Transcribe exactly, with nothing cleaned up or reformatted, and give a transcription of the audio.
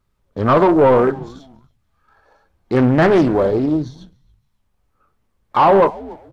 In other words, in many ways, our